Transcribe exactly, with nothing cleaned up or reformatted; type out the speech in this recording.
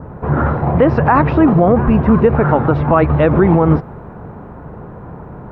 This actually won't be too difficult despite everyone's